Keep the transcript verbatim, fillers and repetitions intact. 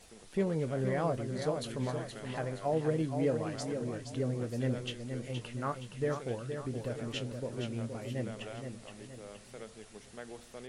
Feeling of unreality results from our having already realized that we are dealing with an image, and cannot therefore be the definition of what we mean by an image.